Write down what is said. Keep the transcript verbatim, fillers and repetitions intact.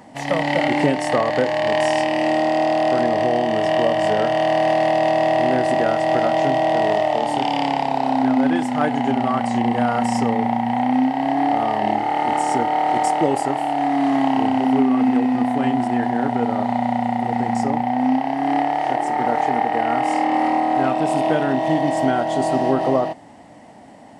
stop it. You can't stop it. It's burning a hole in his gloves there. And there's the gas production. Get a little closer. Now that is hydrogen and oxygen gas, so um, it's uh, explosive. Hopefully we don't have any open flames near here, but uh, I don't think so. That's the production of the gas. Now if this is better impedance match, this would work a lot